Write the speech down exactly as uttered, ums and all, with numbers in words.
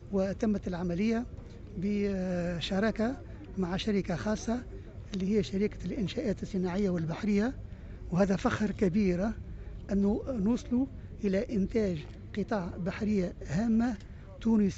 وتمت العملية بشراكة مع شركة خاصة اللي هي شركة الإنشاءات الصناعية والبحرية، وهذا فخر كبير أنه نوصلوا إلى إنتاج قطاع بحرية هامة تونس